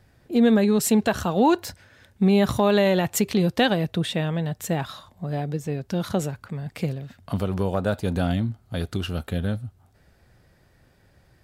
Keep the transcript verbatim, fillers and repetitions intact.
אם הם היו עושים תחרות, מי יכול להציק לי יותר? היתוש היה מנצח. הוא היה בזה יותר חזק מהכלב. אבל בהורדת ידיים, היתוש והכלב?